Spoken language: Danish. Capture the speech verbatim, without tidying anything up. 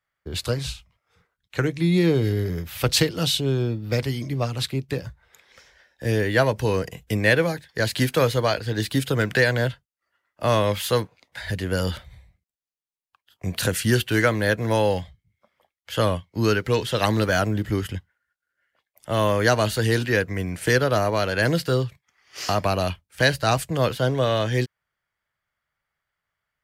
stress. Kan du ikke lige øh, fortælle os, øh, hvad det egentlig var, der skete der? Øh, jeg var på en nattevagt. Jeg skifter også arbejde, så det skifter mellem dag og nat. Og så har det været en tre-fire stykker om natten, hvor så ud af det blå, så ramlede verden lige pludselig. Og jeg var så heldig, at min fætter, der arbejder et andet sted, arbejder fast aftenhold, så han var heldig.